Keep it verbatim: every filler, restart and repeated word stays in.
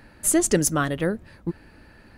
Systems monitor.